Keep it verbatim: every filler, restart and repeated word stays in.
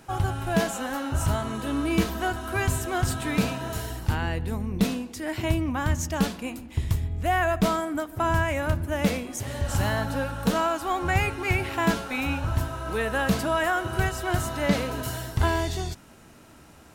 The presents underneath the Christmas tree. I don't need to hang my stocking there upon the fireplace. Santa Claus will make me happy with a toy on Christmas Day.